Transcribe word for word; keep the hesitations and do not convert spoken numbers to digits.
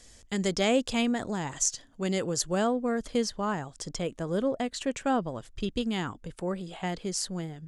And the day came at last when it was well worth his while to take the little extra trouble of peeping out before he had his swim.